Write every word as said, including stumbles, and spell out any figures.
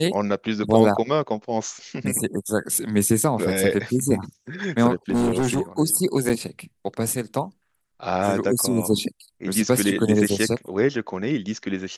Et On a plus de points en voilà. commun qu'on pense. Mais c'est exact, c'est- mais c'est ça en fait, ça Ouais, fait plaisir. Mais ça on- fait plaisir mais je aussi, joue ouais. aussi aux échecs. Pour passer le temps, je Ah, joue aussi aux d'accord. échecs. Ils Je sais disent pas que si tu les, connais les les échecs, échecs. ouais, je connais, ils disent que les échecs